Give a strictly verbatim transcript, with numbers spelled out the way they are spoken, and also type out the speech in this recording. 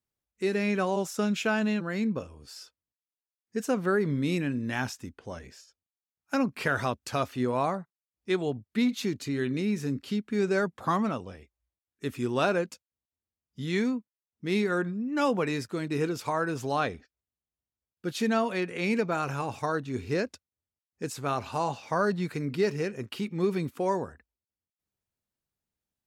it ain't all sunshine and rainbows. It's a very mean and nasty place. I don't care how tough you are. It will beat you to your knees and keep you there permanently, if you let it. You, me, or nobody is going to hit as hard as life. But you know, it ain't about how hard you hit. It's about how hard you can get hit and keep moving forward.